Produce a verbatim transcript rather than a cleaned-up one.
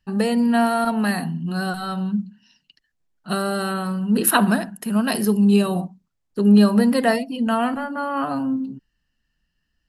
bên ờ, mảng ờ, ờ, mỹ phẩm ấy thì nó lại dùng nhiều dùng nhiều bên cái đấy thì nó nó nó